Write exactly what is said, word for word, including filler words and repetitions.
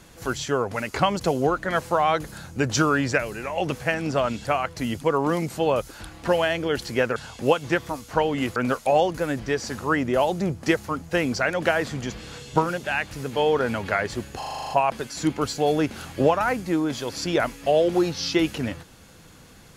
For sure, when it comes to working a frog, the jury's out. It all depends on talk to you. Put a room full of pro anglers together, what different pro you, and they're all gonna disagree. They all do different things. I know guys who just burn it back to the boat. I know guys who pop it super slowly. What I do is, you'll see I'm always shaking it.